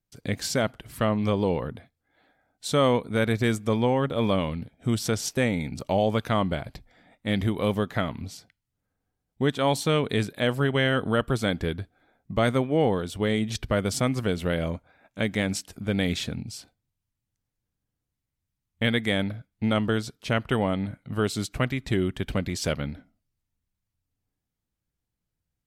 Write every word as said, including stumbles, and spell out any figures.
except from the Lord, so that it is the Lord alone who sustains all the combat and who overcomes, which also is everywhere represented by the wars waged by the sons of Israel against the nations. And again, Numbers chapter one, verses twenty-two to twenty-seven.